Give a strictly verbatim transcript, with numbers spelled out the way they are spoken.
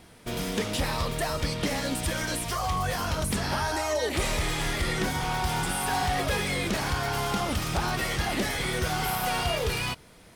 The countdown begins to destroy ourselves. I need a hero to save me now. I need a hero.